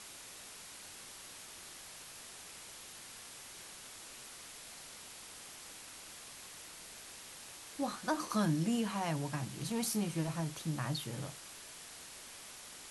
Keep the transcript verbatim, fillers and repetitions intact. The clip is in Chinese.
哇，那很厉害，我感觉，因为心理学还挺难学的。